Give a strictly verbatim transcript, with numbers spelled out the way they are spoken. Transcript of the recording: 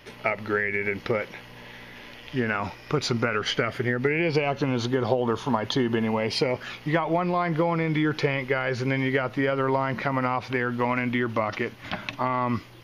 upgraded and put, you know, put some better stuff in here. But it is acting as a good holder for my tube anyway. So you got one line going into your tank, guys, and then you got the other line coming off there going into your bucket. Um,